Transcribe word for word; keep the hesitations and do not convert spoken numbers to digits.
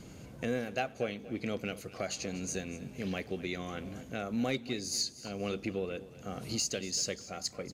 And then at that point, we can open up for questions, and you know, Mike will be on. Uh, Mike is uh, one of the people that uh, he studies psychopaths quite